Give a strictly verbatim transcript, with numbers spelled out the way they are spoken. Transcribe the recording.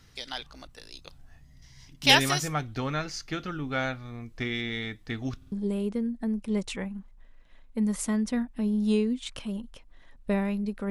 como te digo. ¿Qué y además haces? de McDonald's, ¿qué otro lugar te, te gusta? Laden and glittering. In the center, a huge cake bearing the great